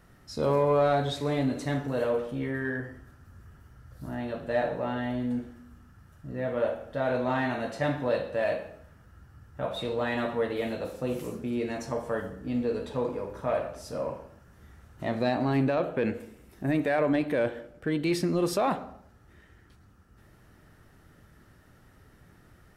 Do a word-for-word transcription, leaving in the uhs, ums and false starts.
So uh, just laying the template out here, lining up that line. You have a dotted line on the template that helps you line up where the end of the plate would be, and that's how far into the tote you'll cut. So have that lined up, and I think that'll make a pretty decent little saw.